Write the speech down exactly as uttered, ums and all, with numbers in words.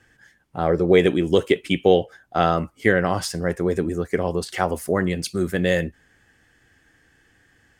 uh, or the way that we look at people um, here in Austin, right? The way that we look at all those Californians moving in.